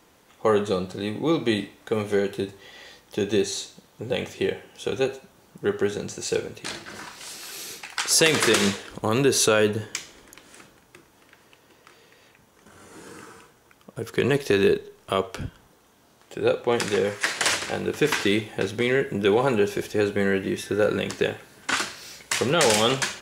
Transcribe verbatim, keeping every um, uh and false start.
horizontally will be converted to this length here. So that represents the seventy. Same thing on this side. I've connected it up to that point there, and the fifty has been, the one hundred fifty has been reduced to that length there. From now on,